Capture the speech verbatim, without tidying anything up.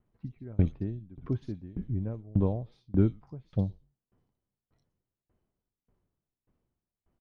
particularité de posséder une abondance de poissons.